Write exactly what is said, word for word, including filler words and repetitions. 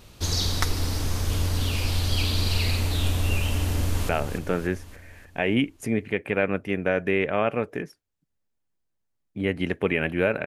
Claro, entonces ahí significa que era una tienda de abarrotes y allí le podrían ayudar